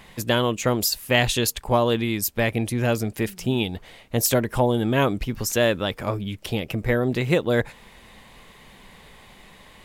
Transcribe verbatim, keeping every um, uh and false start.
Donald Trump's fascist qualities back in two thousand fifteen and started calling them out, and people said, like, oh, you can't compare him to Hitler.